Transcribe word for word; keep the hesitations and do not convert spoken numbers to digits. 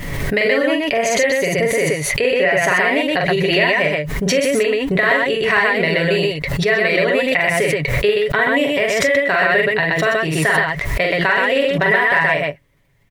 मेनोनिक ester synthesis एक रासायनिक अभिक्रिया है जिसमें डाई इथाइल मेनोनेट या मेनोनिक एसिड एक अन्य एस्टर कार्बन अल्फा के साथ एल्काइलेट बनाता है।